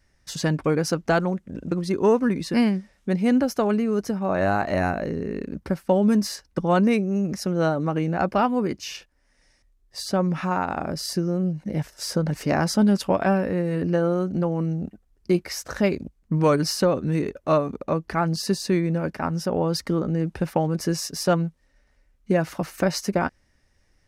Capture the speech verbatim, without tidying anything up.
Susanne Brøgger, så der er nogle, hvad kan man sige, åbenlyse. Mm. Men hende, der står lige ude til højre, er øh, performance-dronningen, som hedder Marina Abramovic, som har siden, ja, siden halvfjerdserne, tror jeg, øh, lavet nogle ekstremt voldsomme og, og grænsesøgende og grænseoverskridende performances, som ja, fra første gang